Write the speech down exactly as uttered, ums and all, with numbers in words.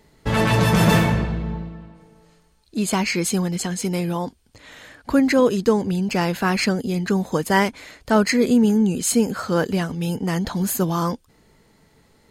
以下是新闻的详细内容。昆州一栋民宅发生严重火灾，导致一名女性和两名男童死亡。